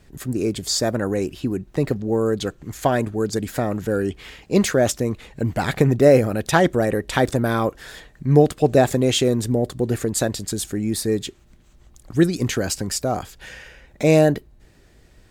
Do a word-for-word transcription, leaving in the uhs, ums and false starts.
from the age of seven or eight, he would think of words or find words that he found very interesting, and back in the day on a typewriter, type them out, multiple definitions, multiple different sentences for usage, really interesting stuff. And